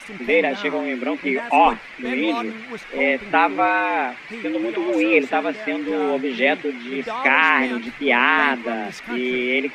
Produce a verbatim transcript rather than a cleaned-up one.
Dele, chegou um lembrão que ó, no índio estava é, sendo muito ruim, ele estava sendo objeto de escárnio, de piada, e ele